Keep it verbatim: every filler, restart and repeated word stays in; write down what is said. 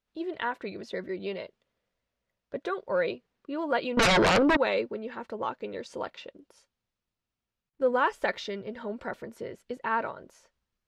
even after you reserve your unit. But don't worry, we will let you know along the way when you have to lock in your selections. The last section in Home Preferences is Add-ons.